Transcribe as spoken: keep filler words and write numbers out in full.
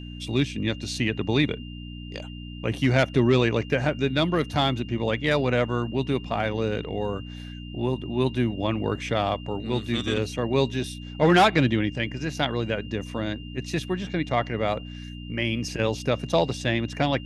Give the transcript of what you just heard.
solution. You have to see it to believe it. Yeah. Like you have to really like to have the number of times that people are like, yeah, whatever, we'll do a pilot, or we'll, we'll do one workshop, or we'll mm-hmm. do this, or we'll just, or we're not going to do anything because it's not really that different. It's just, we're just going to be talking about main sales stuff. It's all the same. It's kind of like